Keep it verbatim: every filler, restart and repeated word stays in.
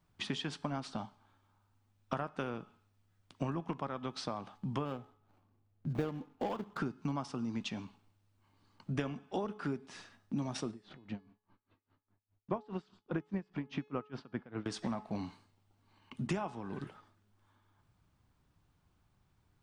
Știți ce spune asta? Arată un lucru paradoxal. Bă, dăm oricât numai să-l nimicim. Dăm oricât numai să-l distrugem. Vreau să vă rețineți principiul acesta pe care îl vei spune acum. Diavolul